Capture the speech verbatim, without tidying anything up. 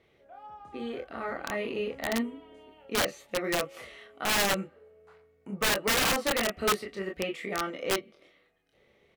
B R I E N. Yes, there we go. Um, but we're also going to post it to the Patreon. It